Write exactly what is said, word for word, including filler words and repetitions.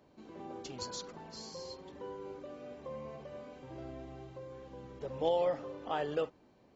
of Jesus Christ. The more I look